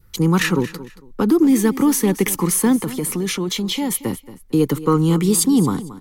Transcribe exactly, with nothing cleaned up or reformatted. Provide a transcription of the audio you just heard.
маршрут. Подобные запросы от экскурсантов я слышу очень часто, и это вполне объяснимо.